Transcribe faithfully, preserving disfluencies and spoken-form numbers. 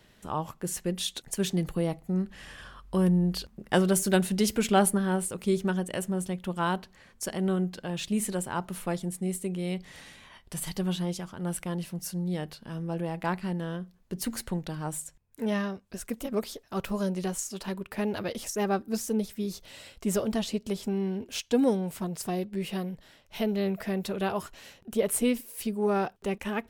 auch geswitcht zwischen den Projekten. Und also, dass du dann für dich beschlossen hast, okay, ich mache jetzt erstmal das Lektorat zu Ende und äh, schließe das ab, bevor ich ins nächste gehe. Das hätte wahrscheinlich auch anders gar nicht funktioniert, ähm, weil du ja gar keine Bezugspunkte hast. Ja, es gibt ja wirklich Autorinnen, die das total gut können, aber ich selber wüsste nicht, wie ich diese unterschiedlichen Stimmungen von zwei Büchern handeln könnte oder auch die Erzählfigur, der Charakter